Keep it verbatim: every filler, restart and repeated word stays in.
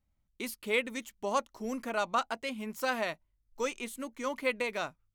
ਇਸ ਖੇਡ ਵਿੱਚ ਬਹੁਤ ਖ਼ੂਨ ਖ਼ਰਾਬਾ ਅਤੇ ਹਿੰਸਾ ਹੈ। ਕੋਈ ਇਸ ਨੂੰ ਕਿਉਂ ਖੇਡੇਗਾ?